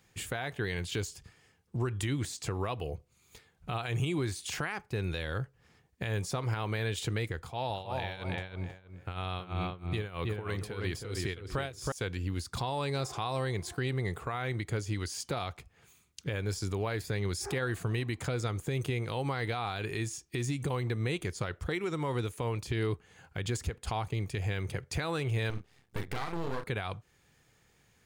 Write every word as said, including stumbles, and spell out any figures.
factory and it's just reduced to rubble. Uh, and he was trapped in there and somehow managed to make a call. Oh, and, and um, um, you know, according, you know, according to the Associated, to the Associated Press, Press, said he was calling us, hollering and screaming and crying because he was stuck. And this is the wife saying, it was scary for me because I'm thinking, oh my God, is is he going to make it? So I prayed with him over the phone too. I just kept talking to him, kept telling him that God will work it out.